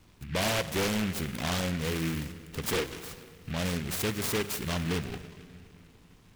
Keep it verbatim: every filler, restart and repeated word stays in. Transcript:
Bob Jones, and I'm a conservative. My name is Cedric Six, and I'm liberal.